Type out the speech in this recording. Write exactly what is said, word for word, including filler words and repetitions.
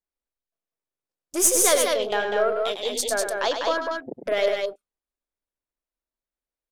This is how you can download and install iPod Drive